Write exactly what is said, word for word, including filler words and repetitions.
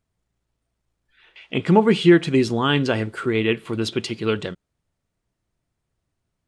And come over here to these lines I have created for this particular demonstration.